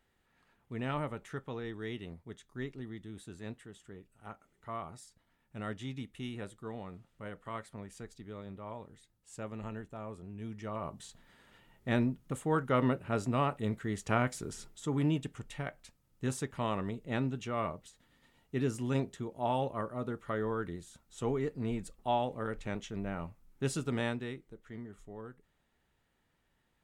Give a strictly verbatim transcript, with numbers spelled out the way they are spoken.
We now have a triple A rating, which greatly reduces interest rate costs, and our G D P has grown by approximately sixty billion dollars, seven hundred thousand new jobs. And the Ford government has not increased taxes, so we need to protect this economy and the jobs. It is linked to all our other priorities, so it needs all our attention now. This is the mandate that Premier Ford